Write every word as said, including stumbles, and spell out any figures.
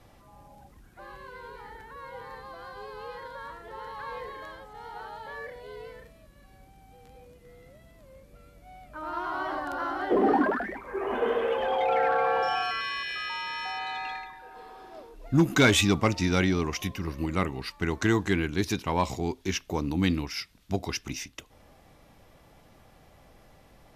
Nunca he sido partidario de los títulos muy largos, pero creo que en el de este trabajo es cuando menos poco explícito.